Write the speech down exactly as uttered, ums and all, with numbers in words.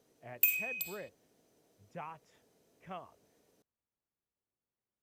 at ted britt dot com.